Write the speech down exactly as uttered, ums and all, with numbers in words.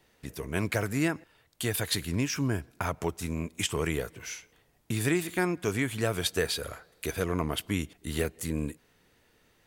τον Εν Καρδία και θα ξεκινήσουμε από την ιστορία τους. Ιδρύθηκαν το δύο χιλιάδες τέσσερα και θέλω να μας πει για την